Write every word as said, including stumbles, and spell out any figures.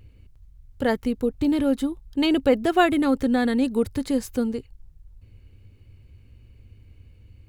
ప్రతి పుట్టినరోజు నేను పెద్దవాడినవుతున్నానని గుర్తుచేస్తుంది.